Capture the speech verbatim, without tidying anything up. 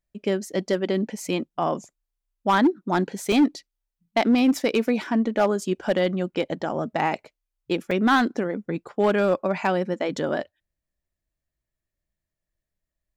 gives a dividend percent of one, one percent. That means for every one hundred dollars you put in, you'll get a dollar back every month or every quarter or however they do it.